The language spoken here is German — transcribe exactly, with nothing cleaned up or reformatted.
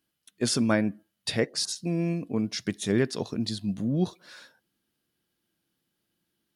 ist in meinen Texten und speziell jetzt auch in diesem Buch